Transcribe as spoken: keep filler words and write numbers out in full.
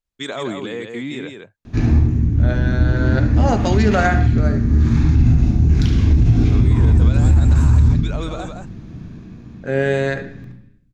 كبير قوي، لا هي كبيرة. اه, آه طويلة يعني شوية. طويلة. طب انا عندها حجم كبير قوي بقى. آه